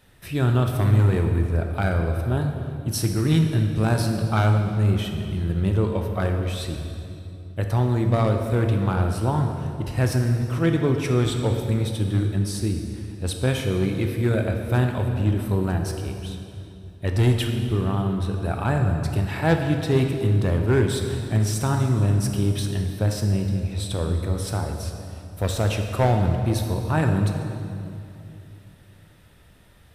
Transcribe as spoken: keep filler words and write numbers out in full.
If you are not familiar with the Isle of Man, it's a green and pleasant island nation in the middle of Irish Sea. At only about thirty miles long, it has an incredible choice of things to do and see, especially if you are a fan of beautiful landscapes. A day trip around the island can have you take in diverse and stunning landscapes and fascinating historical sites. For such a calm and peaceful island,